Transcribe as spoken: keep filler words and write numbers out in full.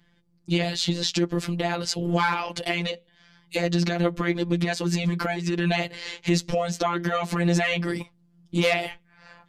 Yeah, she's a stripper from Dallas. Wild, ain't it? Yeah, just got her pregnant, but guess what's even crazier than that? His porn star girlfriend is angry. Yeah.